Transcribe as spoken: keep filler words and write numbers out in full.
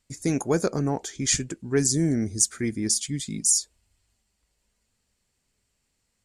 think whether or not he should resume his previous duties.